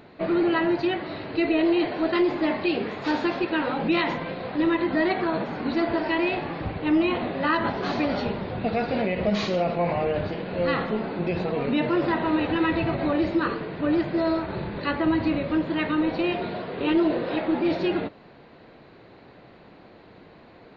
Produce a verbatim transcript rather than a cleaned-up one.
એટલું બધું લાવ્યું છે કે બેનની પોતાની સેફટી સશક્તિકરણ અભ્યાસ અને માટે દરેક ગુજરાત સરકારે એમને લાભ આપેલ છે. વેપન્સ આપવામાં આવ્યા છે. હા, વેપન્સ આપવામાં એટલા માટે કે પોલીસમાં પોલીસ ખાતામાં જે વેપન્સ રાખવામાં છે એનું એક ઉદ્દેશ છે કે